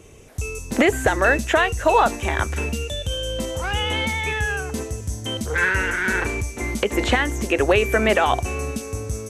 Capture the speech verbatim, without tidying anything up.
This summer, try Co-op Camp. It's a chance to get away from it all.